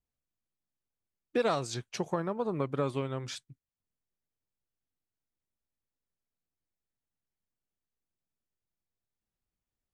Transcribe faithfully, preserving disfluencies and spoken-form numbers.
Birazcık çok oynamadım da biraz oynamıştım.